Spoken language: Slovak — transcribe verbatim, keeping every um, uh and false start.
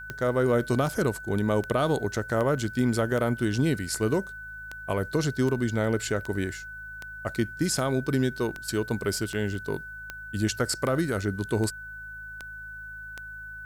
očakávajú aj to na férovku. Oni majú právo očakávať, že ty im zagarantuješ nie výsledok, ale to, že ty urobíš najlepšie, ako vieš. A keď ty sám úprimne to si o tom presvedčený, že to ideš tak spraviť a že do toho